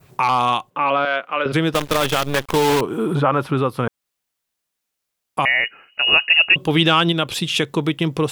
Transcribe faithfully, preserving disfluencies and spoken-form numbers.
A, ale, ale zřejmě tam teda žádné, jako, žádné civilizace ne. A povídání napříč jakoby tím